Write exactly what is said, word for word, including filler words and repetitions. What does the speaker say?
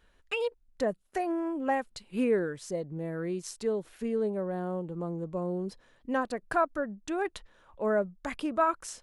"Ain't a thing left here," said Mary, still feeling around among the bones. "Not a copper doit or a baccy box.